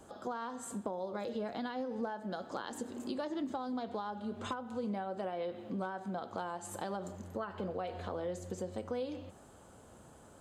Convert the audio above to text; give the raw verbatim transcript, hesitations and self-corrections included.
glass bowl right here, and I love milk glass. If you guys have been following my blog, you probably know that I love milk glass. I love black and white colors specifically.